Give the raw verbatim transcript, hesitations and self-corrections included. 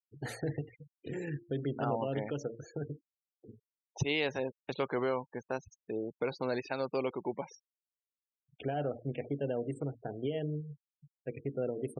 Estoy pintando ah, todas okay. las cosas. Sí, es, es lo que veo, que estás este, personalizando todo lo que ocupas. Claro, mi cajita de audífonos también. La cajita del audífono